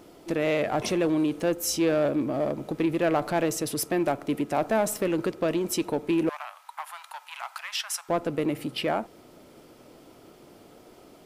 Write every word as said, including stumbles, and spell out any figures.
între acele unități cu privire la care se suspendă activitatea, astfel încât părinții copiilor, având copii la creșă, să poată beneficia